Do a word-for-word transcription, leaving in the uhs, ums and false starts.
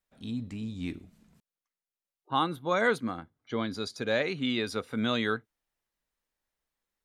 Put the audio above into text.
e d u. Hans Boersma joins us today. He is a familiar